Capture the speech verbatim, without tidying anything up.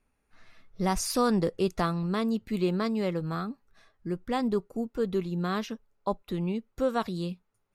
La sonde étant manipulée manuellement, le plan de coupe de l'image obtenue peut varier.